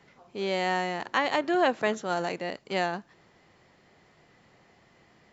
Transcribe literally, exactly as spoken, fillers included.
ya ya I I do have friends who are like that ya